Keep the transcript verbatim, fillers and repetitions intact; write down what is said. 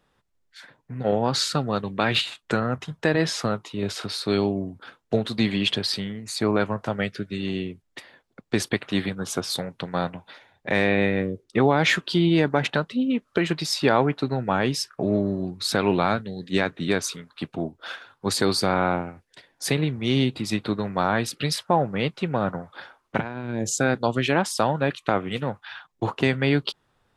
Nossa, mano, bastante interessante esse seu ponto de vista, assim, seu levantamento de perspectiva nesse assunto, mano. É, eu acho que é bastante prejudicial e tudo mais o celular no dia a dia, assim, tipo, você usar sem limites e tudo mais, principalmente, mano, para essa nova geração, né, que tá vindo, porque meio que